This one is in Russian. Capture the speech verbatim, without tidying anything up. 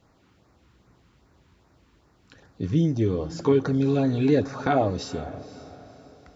видео сколько милане лет в хаосе